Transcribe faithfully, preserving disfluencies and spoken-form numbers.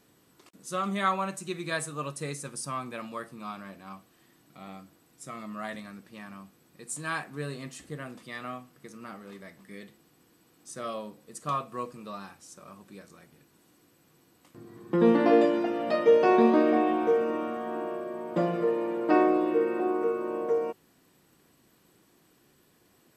So I'm here, I wanted to give you guys a little taste of a song that I'm working on right now. Uh, a song I'm writing on the piano. It's not really intricate on the piano because I'm not really that good. So it's called Broken Glass, so I hope you guys like it.